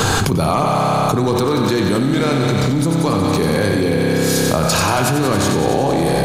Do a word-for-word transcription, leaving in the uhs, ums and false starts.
보다 그런 것들은 이제 면밀한 그 분석과 함께 예, 아, 잘 생각하시고 예,